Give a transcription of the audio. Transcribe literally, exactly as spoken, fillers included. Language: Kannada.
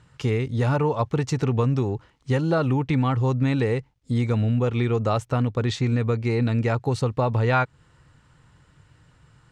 ಕ್ಕೆ ಯಾರೋ ಅಪರಿಚಿತರು ಬಂದು ಎಲ್ಲ ಲೂಟಿ ಮಾಡ್ಹೋದ್ಮೇಲೆ ಈಗ ಮುಂಬರ್ಲಿರೋ ದಾಸ್ತಾನು ಪರಿಶೀಲ್ನೆ ಬಗ್ಗೆ ನಂಗ್ಯಾಕೋ ಸ್ವಲ್ಪ ಭಯ.